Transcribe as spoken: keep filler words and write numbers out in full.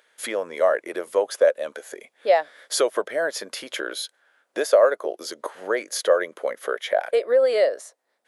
feel in the art. It evokes that empathy. Yeah. So for parents and teachers, this article is a great starting point for a chat. It really is.